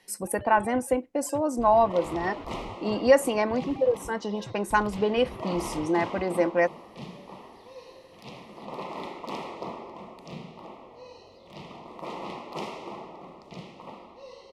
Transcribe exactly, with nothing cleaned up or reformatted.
você trazendo sempre pessoas novas, né? E, e assim, é muito interessante a gente pensar nos benefícios, né? Por exemplo, é